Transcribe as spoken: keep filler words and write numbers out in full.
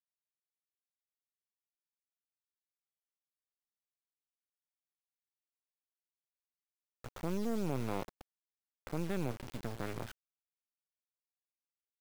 トンデン門のトンデン門って聞いたことあります。